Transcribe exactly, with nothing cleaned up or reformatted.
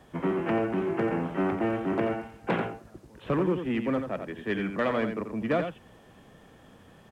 Saludos y buenas tardes. El programa En Profundidad